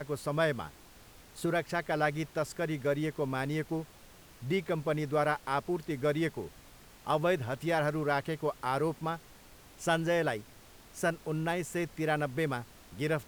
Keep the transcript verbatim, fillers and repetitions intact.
को समयमा सुरक्षाका लागि तस्करी गरिएको मानिएको डी कम्पनीद्वारा आपूर्ति गरिएको अवैध हतियारहरू राखेको आरोपमा सञ्जयलाई सन् उन्नाइस सय तिरानब्बेमा गिरफ्तार